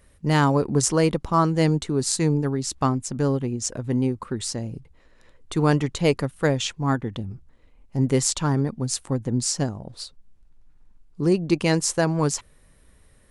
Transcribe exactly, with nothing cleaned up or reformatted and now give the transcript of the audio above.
Now it was laid upon them to assume the responsibilities of a new crusade, to undertake a fresh martyrdom, and this time it was for themselves. Leagued against them was